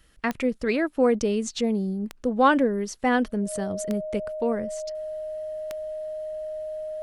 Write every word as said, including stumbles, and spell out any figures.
After three or four days' journeying, the wanderers found themselves in a thick forest.